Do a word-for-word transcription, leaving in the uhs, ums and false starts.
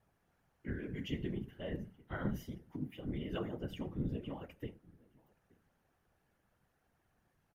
Le budget deux mille treize a ainsi confirmé les orientations que nous avions actées.